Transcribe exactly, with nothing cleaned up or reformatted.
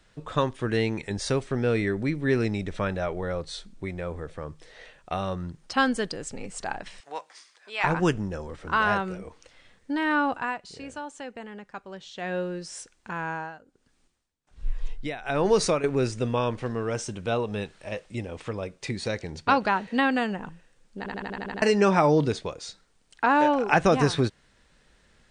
comforting and so familiar. We really need to find out where else we know her from. Um, Tons of Disney stuff. Well, yeah, I wouldn't know her from that um, though. No, uh, she's yeah. also been in a couple of shows. Uh, yeah, I almost thought it was the mom from Arrested Development. At you know, for like two seconds. But oh God, no, no, no, no, no, no, no, no. I didn't know how old this was. Oh, I thought yeah. this was.